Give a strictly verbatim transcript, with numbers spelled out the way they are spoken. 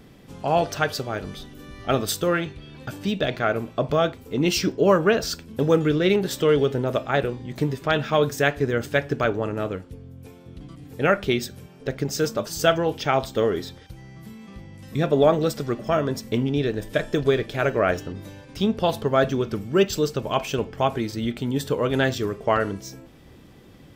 all types of items. Another story, a feedback item, a bug, an issue, or a risk. And when relating the story with another item, you can define how exactly they're affected by one another. In our case, that consists of several child stories. You have a long list of requirements and you need an effective way to categorize them. TeamPulse provides you with a rich list of optional properties that you can use to organize your requirements.